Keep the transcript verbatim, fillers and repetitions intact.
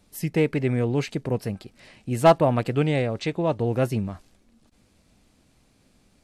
сите епидемиолошки проценки и затоа Македонија ја очекува долга зима.